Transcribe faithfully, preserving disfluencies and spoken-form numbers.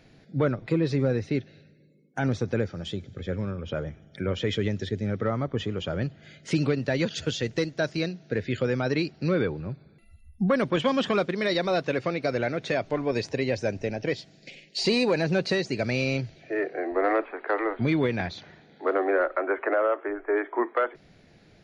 Bueno, ¿qué les iba a decir? A nuestro teléfono, sí, por si alguno no lo sabe. Los seis oyentes que tiene el programa, pues sí lo saben. cincuenta y ocho setenta cien, prefijo de Madrid, nueve uno. Bueno, pues vamos con la primera llamada telefónica de la noche a polvo de estrellas de Antena tres. Sí, buenas noches, dígame. Sí, eh, buenas noches, Carlos. Muy buenas. Bueno, mira, antes que nada, pedirte disculpas.